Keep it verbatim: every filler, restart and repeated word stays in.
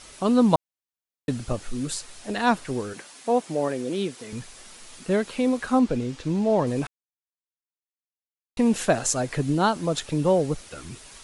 On the morrow did the papoose, and afterward, both morning and evening, there came a company to mourn and confess I could not much condole with them.